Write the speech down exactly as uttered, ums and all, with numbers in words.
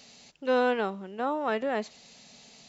No, no, no, no, I don't.